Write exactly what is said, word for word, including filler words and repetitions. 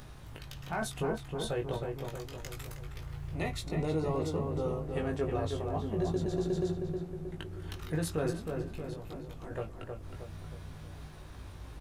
astrocytoma. Next, there is also the hemangioblastoma. It is, it is present in case of adult.